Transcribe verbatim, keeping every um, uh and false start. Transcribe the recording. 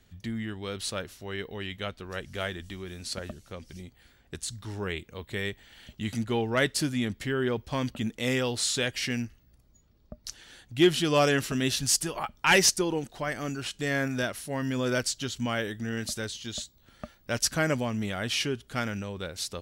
do your website for you, or you got the right guy to do it inside your company. It's great, okay? You can go right to the Imperial Pumpkin Ale section. Gives you a lot of information. Still, I still don't quite understand that formula. That's just my ignorance. That's just, that's kind of on me. I should kind of know that stuff.